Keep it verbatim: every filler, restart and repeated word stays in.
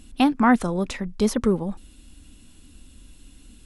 Aunt Martha looked her disapproval.